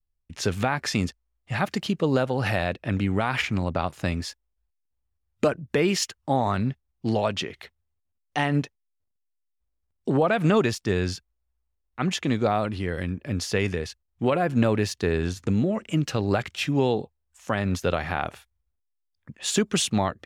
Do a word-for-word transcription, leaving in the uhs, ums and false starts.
of vaccines, you have to keep a level head and be rational about things, but based on logic. And what I've noticed is, I'm just going to go out here and, and say this. What I've noticed is the more intellectual friends that I have, super smart